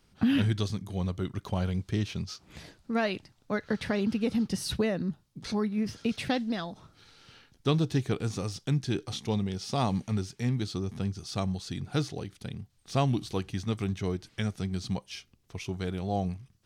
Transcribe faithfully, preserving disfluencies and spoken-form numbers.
and who doesn't go on about requiring patience. Right. Or, or trying to get him to swim or use a treadmill. The Undertaker is as into astronomy as Sam and is envious of the things that Sam will see in his lifetime. Sam looks like he's never enjoyed anything as much for so very long.